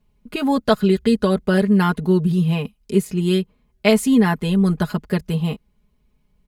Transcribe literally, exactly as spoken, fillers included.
کہ وہ تخلیقی طور پر نعت گو بھی ہیں، اس لیے ایسی نعتیں منتخب کرتے ہیں۔